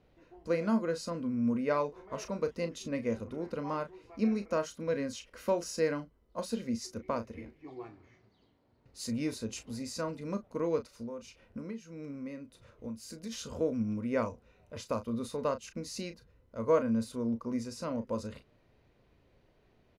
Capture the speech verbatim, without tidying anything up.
pela inauguração do memorial aos combatentes na Guerra do Ultramar e militares tomarenses que faleceram ao serviço da pátria. Seguiu-se a disposição de uma coroa de flores no mesmo momento onde se descerrou o memorial, a estátua do soldado desconhecido, agora na sua localização após a